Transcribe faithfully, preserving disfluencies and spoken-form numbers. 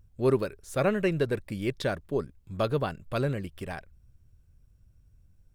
ஒருவர் சரணடைந்ததற்கு ஏற்றாற்போல் பகவான் பலனளிக்கிறார்.